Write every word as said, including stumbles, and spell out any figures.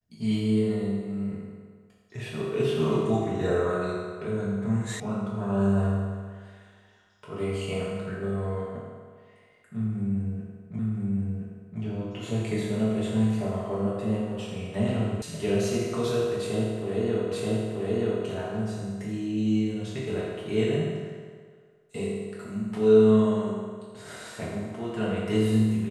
Y em, eso, eso lo puedo pillar, ¿vale? Pero entonces, cuanto a, por ejemplo, mm, mm, yo, tú sabes que soy una persona que a lo mejor no tiene mucho dinero. Si quiero hacer cosas especiales por ellos, que la hagan sentir, no sé, que la quieren, eh, ¿cómo puedo, o sea, cómo puedo transmitir ese sentimiento?